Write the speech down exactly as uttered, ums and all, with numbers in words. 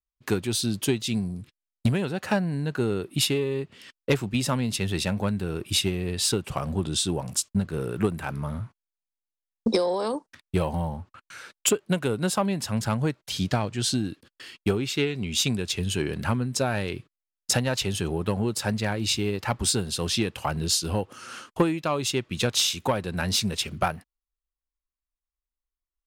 个就是最近你们有在看那个一些 F B 上面潜水相关的一些社团或者是网那个论坛吗？有哦，有哦。最那个那上面常常会提到，就是有一些女性的潜水员，她们在参加潜水活动或者参加一些她不是很熟悉的团的时候，会遇到一些比较奇怪的男性的潜伴。